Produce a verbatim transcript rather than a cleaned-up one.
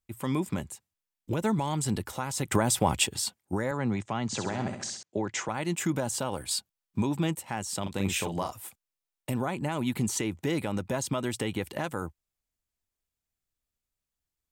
from movement. Whether mom's into classic dress watches, rare and refined ceramics, or tried and true bestsellers, Movement has something she'll love. And right now you can save big on the best Mother's Day gift ever